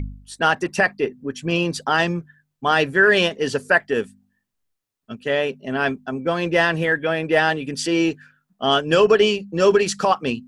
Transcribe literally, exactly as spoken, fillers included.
It's not detected, which means I'm my variant is effective. Okay, and I'm I'm going down here, going down. You can see uh, nobody nobody's caught me.